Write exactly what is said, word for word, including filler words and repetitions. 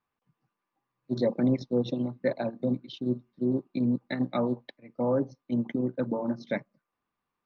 The Japanese version of the album issued through In and Out Records includes a bonus track.